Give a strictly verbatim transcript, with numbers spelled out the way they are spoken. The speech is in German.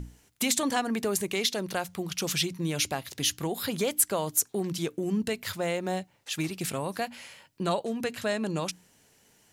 Diese Stunde haben wir mit unseren Gästen im Treffpunkt schon verschiedene Aspekte besprochen. Jetzt geht es um die unbequemen, schwierigen Fragen. Noch unbequemer, noch